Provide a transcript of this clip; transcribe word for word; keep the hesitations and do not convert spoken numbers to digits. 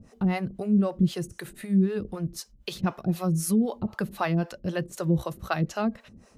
ein unglaubliches Gefühl und ich habe einfach so abgefeiert letzte Woche Freitag.